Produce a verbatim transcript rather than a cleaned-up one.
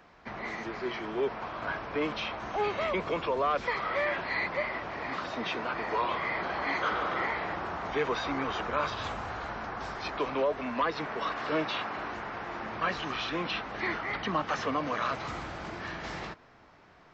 Um desejo louco, ardente, incontrolável. Nunca senti nada igual. Ver você em meus braços se tornou algo mais importante, mais urgente do que matar seu namorado.